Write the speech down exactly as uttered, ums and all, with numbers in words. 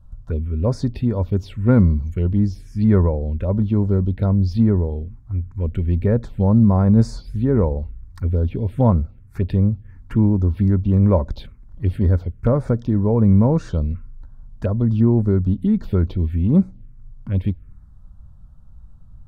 the velocity of its rim will be zero. W will become zero. And what do we get? one minus zero, a value of one, fitting to the wheel being locked. If we have a perfectly rolling motion, W will be equal to V, and we